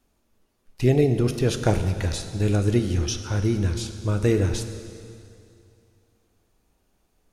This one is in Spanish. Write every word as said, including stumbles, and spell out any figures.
Tiene industrias cárnicas, de ladrillos, harinas, maderas.